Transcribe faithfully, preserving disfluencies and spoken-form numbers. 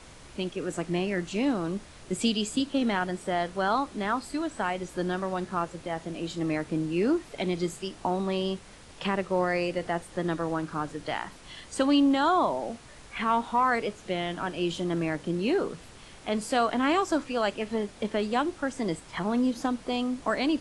I think it was like May or June, the C D C came out and said, well, now suicide is the number one cause of death in Asian American youth, and it is the only category that that's the number one cause of death. So we know how hard it's been on Asian American youth. And so, and I also feel like if a, if a young person is telling you something, or any